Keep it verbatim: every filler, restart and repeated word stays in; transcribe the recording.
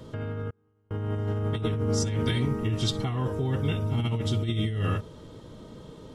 And yeah, same thing. You're just power coordinate, uh, which would be your